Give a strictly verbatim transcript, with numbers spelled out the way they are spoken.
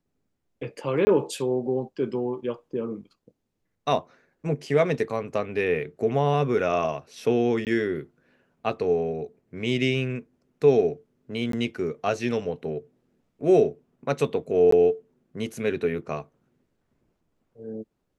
え、タレを調合ってどうやってやるんですか？あ、もう極めて簡単で、ごま油、醤油、あと、みりんと、ニンニク、味の素を、まあ、ちょっとこう、煮詰めるというか、えー